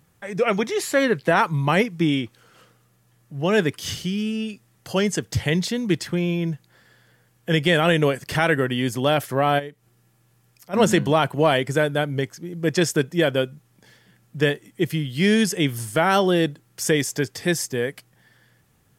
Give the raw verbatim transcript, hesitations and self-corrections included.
Would you say that that might be one of the key points of tension between, and again, I don't even know what category to use, left, right. I don't mm-hmm. want to say black, white, because that, that makes me, but just the, yeah, the, that if you use a valid, say, statistic